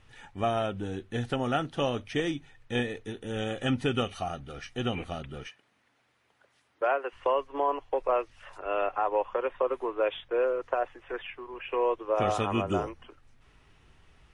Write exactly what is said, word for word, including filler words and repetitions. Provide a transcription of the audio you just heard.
و احتمالاً تا کی امتداد خواهد داشت، ادامه خواهد داشت؟ بله، سازمان خب از اواخر سال گذشته تأسیسش شروع شد و عملاً